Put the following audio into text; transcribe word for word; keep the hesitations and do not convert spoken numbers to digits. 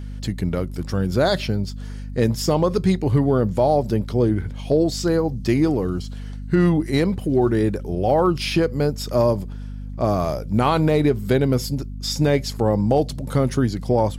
to conduct the transactions. And some of the people who were involved include wholesale dealers who imported large shipments of uh, non-native venomous snakes from multiple countries across